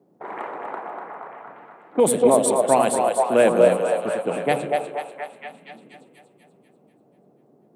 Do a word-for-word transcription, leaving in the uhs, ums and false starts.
Of course, it's not surprising, Labour was going to get it.